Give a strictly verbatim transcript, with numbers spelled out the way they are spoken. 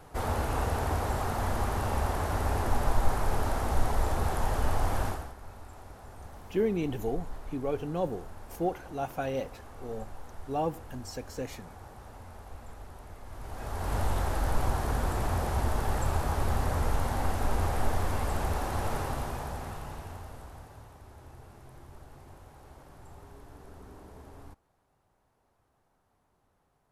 During the interval, he wrote a novel, Fort Lafayette, or Love and Succession.